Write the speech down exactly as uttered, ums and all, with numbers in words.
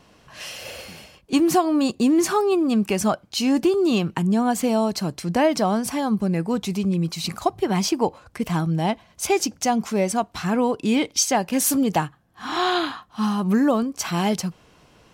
임성미, 임성희님께서 주디님 안녕하세요. 저 두 달 전 사연 보내고 주디님이 주신 커피 마시고 그 다음날 새 직장 구해서 바로 일 시작했습니다. 아, 물론 잘 적,